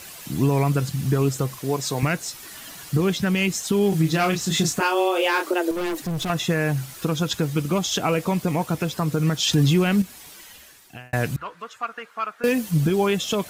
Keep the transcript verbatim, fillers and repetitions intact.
Lowlanders Białystok Warsaw Mets. Byłeś na miejscu, widziałeś, co się stało. Ja akurat byłem w tym czasie troszeczkę w Bydgoszczy, ale kątem oka też tam ten mecz śledziłem. Do, do czwartej kwarty było jeszcze ok,